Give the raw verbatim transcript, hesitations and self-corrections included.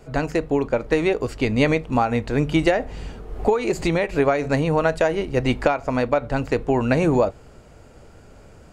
ढंग से पूर्ण करते हुए उसकी नियमित मॉनिटरिंग की जाए। कोई एस्टीमेट रिवाइज नहीं होना चाहिए। यदि कार्य समयबद्ध ढंग से पूर्ण नहीं हुआ